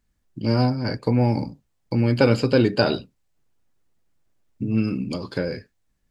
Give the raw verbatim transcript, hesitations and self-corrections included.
Ah, es como, como internet satelital. Mm, ok.